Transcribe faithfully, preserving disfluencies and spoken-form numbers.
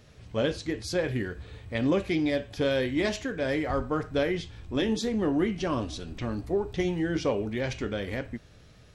Let's get set here. And looking at uh, yesterday, our birthdays, Lindsay Marie Johnson turned fourteen years old yesterday. Happy